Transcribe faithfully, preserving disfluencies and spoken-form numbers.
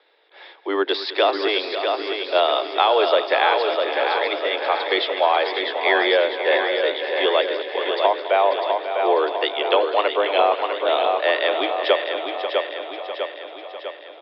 We were discussing, um, I always like to ask, is there anything conservation-wise in your area that, that you feel like is important to talk about, or that you don't want to bring up? Uh, and, and we've jumped in, we've jumped in, we've jumped in, we've jumped in.